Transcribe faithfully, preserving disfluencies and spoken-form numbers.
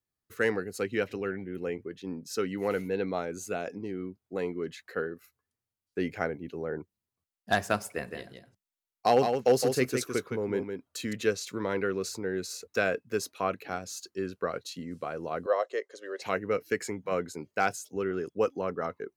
framework. It's like you have to learn a new language, and so you want to minimize that new language curve that you kind of need to learn. I understand that, yeah. I'll, I'll also, also take this, take this quick, quick moment, moment to just remind our listeners that this podcast is brought to you by LogRocket, because we were talking about fixing bugs, and that's literally what LogRocket